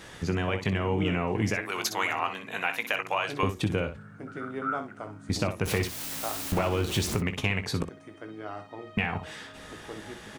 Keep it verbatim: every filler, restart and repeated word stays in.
and they like to know, you know, exactly what's going on, and, and I think that applies both to the stuff that face as well as just the mechanics of the now.